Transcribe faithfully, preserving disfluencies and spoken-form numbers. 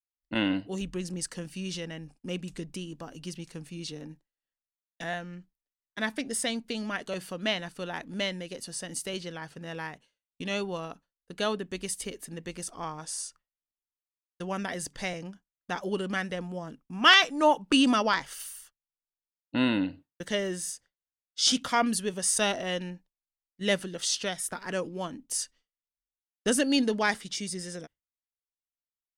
mm. all he brings me is confusion and maybe good deed, but it gives me confusion. Um, and I think the same thing might go for men. I feel like men, they get to a certain stage in life and they're like, you know what, the girl with the biggest tits and the biggest ass, the one that is paying, that all the man them want, might not be my wife. Mm. Because she comes with a certain level of stress that I don't want. Doesn't mean the wife he chooses isn't.